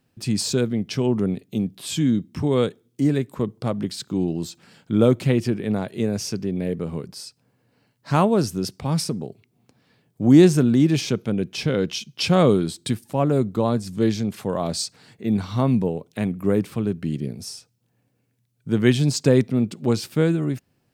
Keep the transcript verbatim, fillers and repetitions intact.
He's serving children in two poor, ill-equipped public schools located in our inner city neighborhoods. How was this possible? We as a leadership and a church chose to follow God's vision for us in humble and grateful obedience. The vision statement was further